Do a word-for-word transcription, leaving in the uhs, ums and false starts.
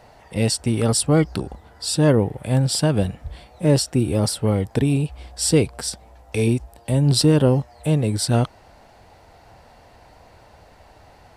S T elsewhere two, zero and seven, S T elsewhere three, six, eight and zero, and exact